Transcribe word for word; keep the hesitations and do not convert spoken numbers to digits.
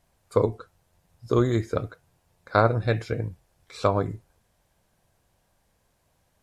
ffowc, ddwyieithog, carn hedryn, lloi